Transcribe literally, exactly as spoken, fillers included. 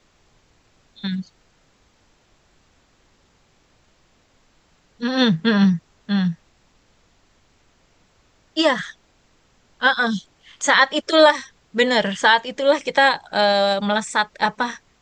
Hmm. Mm-mm, mm-mm, mm. Iya, uh-uh. Saat itulah benar, saat itulah kita eh, melesat apa?